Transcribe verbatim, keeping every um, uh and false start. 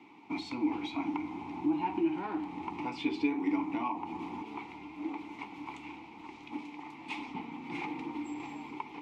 A similar assignment. What happened to her? That's just it. We don't know.